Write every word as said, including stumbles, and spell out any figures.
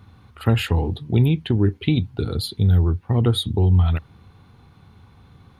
threshold, we need to repeat this in a reproducible manner.